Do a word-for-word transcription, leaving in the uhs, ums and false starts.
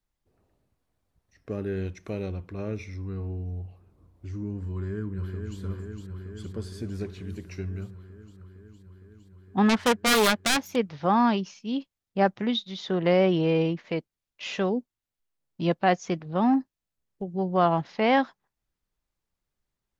Tu peux aller, tu peux aller à la plage, jouer au, jouer au volley ou bien faire du surf. Je sais pas si c'est des activités que tu aimes bien. On n'en fait pas, il n'y a pas assez de vent ici. Il y a plus du soleil et il fait chaud. Il n'y a pas assez de vent pour pouvoir en faire.